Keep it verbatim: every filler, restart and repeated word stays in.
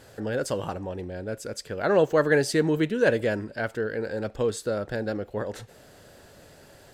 That's a lot of money, man. That's that's killer. I don't know if we're ever going to see a movie do that again after in, in a post uh, pandemic world.